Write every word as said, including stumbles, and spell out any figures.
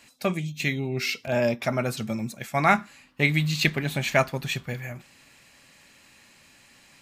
to widzicie już e, kamerę zrobioną z iPhone'a. Jak widzicie, podniosłem światło, to się pojawiają